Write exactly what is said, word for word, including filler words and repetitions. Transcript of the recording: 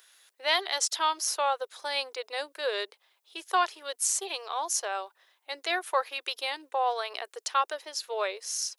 Then, as Tom saw the playing did no good, he thought he would sing also, and therefore he began bawling at the top of his voice.